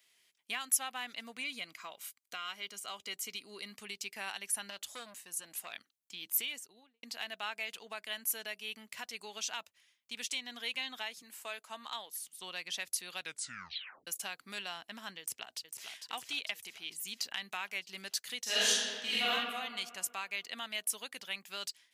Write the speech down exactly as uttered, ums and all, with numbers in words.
Ja, und zwar beim Immobilienkauf. Da hält es auch der C D U-Innenpolitiker Alexander Trom für sinnvoll. Die C S U lehnt eine Bargeldobergrenze dagegen kategorisch ab. Die bestehenden Regeln reichen vollkommen aus, so der Geschäftsführer des Bundestag Müller im Handelsblatt. Auch die F D P sieht ein Bargeldlimit kritisch. Die Liberalen wollen nicht, dass Bargeld immer mehr zurückgedrängt wird.